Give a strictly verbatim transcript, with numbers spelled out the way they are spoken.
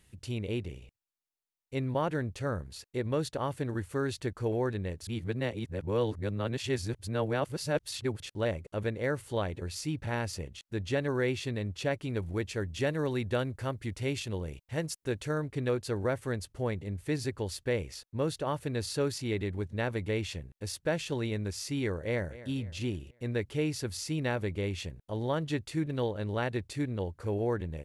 eighteen eighty. In modern terms, it most often refers to coordinates of an air flight or sea passage, the generation and checking of which are generally done computationally. Hence, the term connotes a reference point in physical space, most often associated with navigation, especially in the sea or air, for example, in the case of sea navigation, a longitudinal and latitudinal coordinate,